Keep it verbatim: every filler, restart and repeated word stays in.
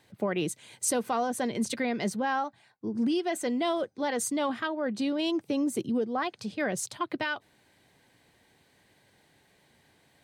forties. So follow us on Instagram as well. Leave us a note. Let us know how we're doing, things that you would like to hear us talk about.